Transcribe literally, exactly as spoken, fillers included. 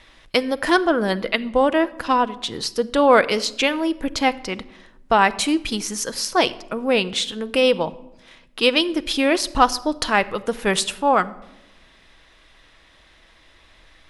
In the Cumberland and Border cottages, the door is generally protected by two pieces of slate arranged in a gable, giving the purest possible type of the first form.